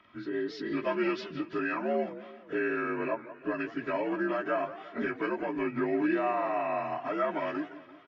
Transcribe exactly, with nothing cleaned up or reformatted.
Sí, sí, yo también, yo, yo- teníamos eh, ¿verdad? planificado venir acá, eh, pero cuando yo vi a, a Yamari,